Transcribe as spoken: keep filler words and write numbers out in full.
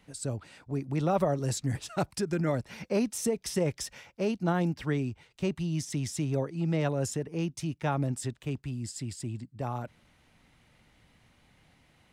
So we, we love our listeners up to the north. eight six six, eight nine three, K P E C C or email us at atcomments at k p e c c dot